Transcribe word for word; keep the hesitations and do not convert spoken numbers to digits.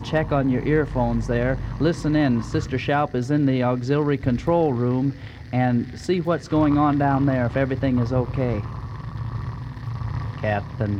Check on your earphones there. Listen in. Sister Shaup is in the auxiliary control room, and see what's going on down there, if everything is okay. Captain.